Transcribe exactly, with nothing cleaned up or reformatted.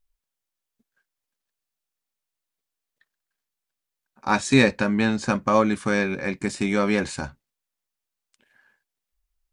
Así es, también Sampaoli fue el, el que siguió a Bielsa.